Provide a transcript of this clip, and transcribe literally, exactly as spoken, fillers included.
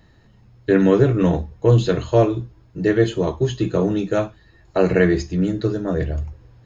El moderno Concert Hall debe su acústica única al revestimiento de madera.